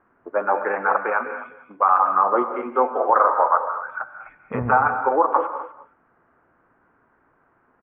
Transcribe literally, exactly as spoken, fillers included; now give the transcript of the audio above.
Zuten aukeren artean, ba, nobait tinto gogorrako bat. Eta gogortasun.